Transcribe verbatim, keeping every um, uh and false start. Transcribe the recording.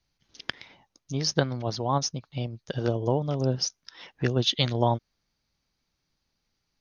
Neasden was once nicknamed the loneliest village in London.